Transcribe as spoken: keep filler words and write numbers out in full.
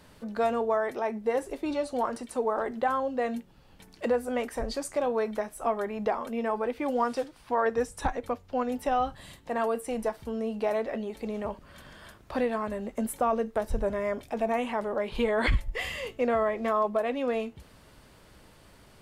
gonna wear it like this. If you just wanted to wear it down, then it doesn't make sense. Just get a wig that's already down, you know. But if you want it for this type of ponytail, then I would say definitely get it, and you can, you know, put it on and install it better than I am than I have it right here, you know, right now. But anyway,